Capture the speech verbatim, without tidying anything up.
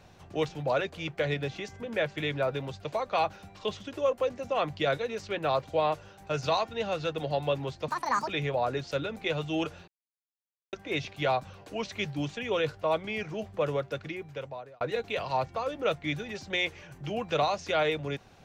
उर्स मुबारक की पहली नशिस्त में महफिल मिलाद मुस्तफ़ा का ख़ुसूसी तौर पर इंतजाम किया गया, जिसमें नात ख्वां हजरात ने हजरत मोहम्मद मुस्तफ़ा सल्लल्लाहु अलैहि वसल्लम के हुजूर पेश किया। उर्स की दूसरी और इख्तामी रूह परवर तकरीब दरबार आलिया के अहाता में मुनक्किद हुई, जिसमें दूर दराज से आए मुरीद